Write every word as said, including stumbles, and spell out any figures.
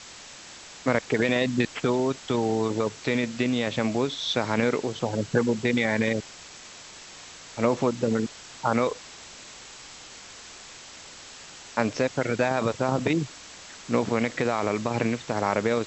مركبين عدة صوت وظابطين الدنيا، عشان بص هنرقص وهنخربوا الدنيا هناك. هنقف قدام ال... هنق... هنسافر دهب يا صاحبي. نقف هناك كده على البحر، نفتح العربية